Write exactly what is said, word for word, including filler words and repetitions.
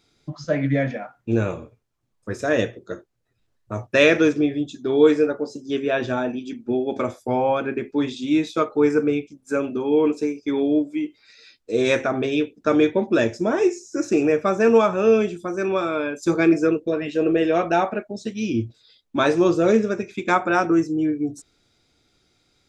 Não consegue viajar. Não, foi essa época. Até dois mil e vinte e dois eu ainda conseguia viajar ali de boa para fora. Depois disso, a coisa meio que desandou, não sei o que houve. É, tá meio, tá meio complexo. Mas, assim, né? Fazendo um arranjo, fazendo uma, se organizando, planejando melhor, dá para conseguir ir. Mas Los Angeles vai ter que ficar para dois mil e vinte e cinco.